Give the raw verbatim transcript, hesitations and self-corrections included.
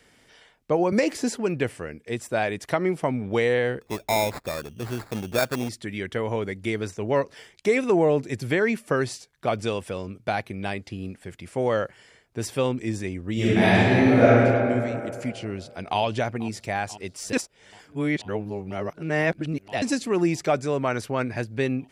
But what makes this one different is that it's coming from where it all started. This is from the Japanese studio Toho that gave us the world, gave the world its very first Godzilla film back in nineteen fifty-four. This film is a reimagined movie. It features an all-Japanese cast. It's since its release, Godzilla Minus One has been